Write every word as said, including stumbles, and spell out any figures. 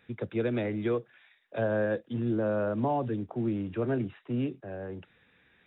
di capire meglio eh, il modo in cui i giornalisti, eh, in